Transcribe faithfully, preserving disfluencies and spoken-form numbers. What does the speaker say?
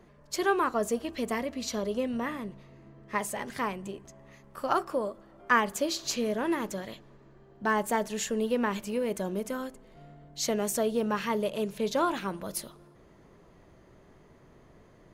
چرا مغازه پدر بیچاره من؟ حسن خندید. کاکو، ارتش چرا نداره؟ بعد زد رو شونه مهدی و ادامه داد. شناسایی محل انفجار هم با تو.